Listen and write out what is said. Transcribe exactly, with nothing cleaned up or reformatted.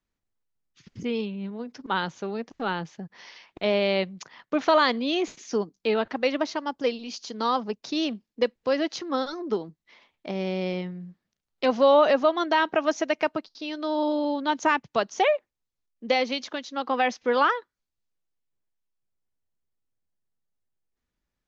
Sim, muito massa, muito massa. É, por falar nisso, eu acabei de baixar uma playlist nova aqui, depois eu te mando. É, eu vou, eu vou mandar para você daqui a pouquinho no, no WhatsApp, pode ser? Daí a gente continua a conversa por lá?